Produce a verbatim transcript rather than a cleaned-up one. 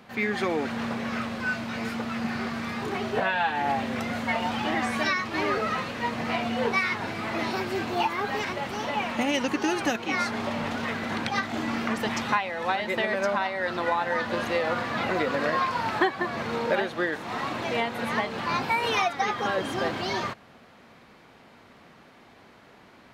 Years old. Hi. They're so cute. Hey, look at those duckies. There's a tire. Why is there a tire in the water at the zoo? I'm getting it right. That is weird. Yeah, it's his head. It's pretty close, but